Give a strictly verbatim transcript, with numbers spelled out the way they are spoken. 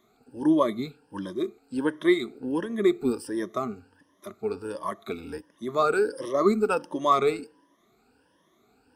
உருவாகி உள்ளது. இவற்றை ஒருங்கிணைப்பு செய்யத்தான் தற்பொழுது ஆட்கள் இல்லை. இவ்வாறு ரவீந்திரநாத் குமாரை